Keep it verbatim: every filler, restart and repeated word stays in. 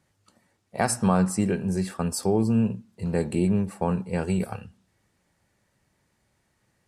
Erstmals siedelten sich Franzosen in der Gegend von Airy an.